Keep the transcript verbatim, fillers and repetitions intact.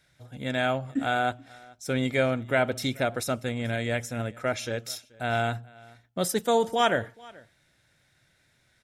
you know? Uh, so when you go and grab a teacup or something, you know, you accidentally crush it. Uh, mostly fill with water.